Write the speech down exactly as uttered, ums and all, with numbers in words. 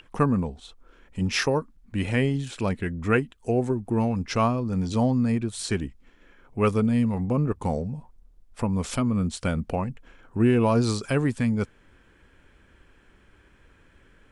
criminals. In short, behaves like a great overgrown child in his own native city, where the name of Bundercombe, from the feminine standpoint, realizes everything that